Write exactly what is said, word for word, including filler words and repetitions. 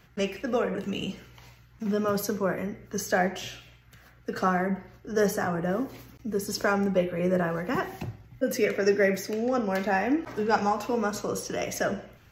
Make the board with me. The most important, the starch, the carb, the sourdough. This is from the bakery that I work at. Let's hear it for the grapes one more time. We've got multiple muscles today, so